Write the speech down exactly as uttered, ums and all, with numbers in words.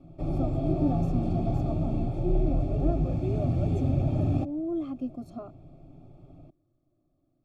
लागेको छ।